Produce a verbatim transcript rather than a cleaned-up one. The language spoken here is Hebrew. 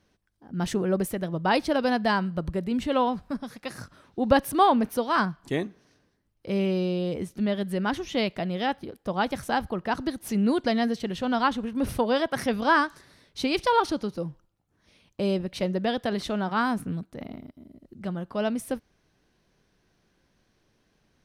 משהו לא בסדר בבית של הבן אדם, בבגדים שלו, אחר כך הוא בעצמו מצורע. כן. זאת אומרת, זה משהו שכנראה התורה התייחסה כל כך ברצינות לעניין הזה של לשון הרע, שהוא פשוט מפורר את החברה, שאי אפשר להרשות אותו. וכשאני מדברת על לשון הרע, זאת אומרת, גם על כל המסביב.